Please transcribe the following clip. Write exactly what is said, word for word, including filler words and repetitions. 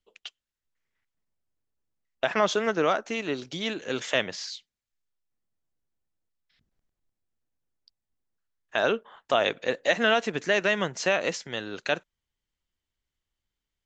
احنا وصلنا دلوقتي للجيل الخامس. حلو. طيب احنا دلوقتي بتلاقي دايما سا اسم الكارت